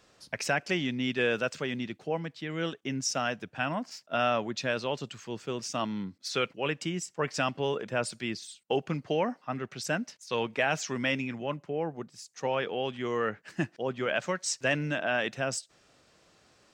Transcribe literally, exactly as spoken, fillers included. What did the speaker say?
Exactly. You need a, that's why you need a core material inside the panels, uh, which has also to fulfill some certain qualities. For example, it has to be open pore, one hundred percent. So gas remaining in one pore would destroy all your all your efforts. Then uh, it has